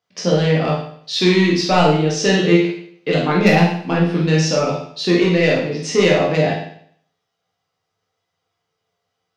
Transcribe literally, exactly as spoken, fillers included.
Optaget af at søge svaret i os selv, ikke? Eller mange er mindfulness og søge indad og meditere og være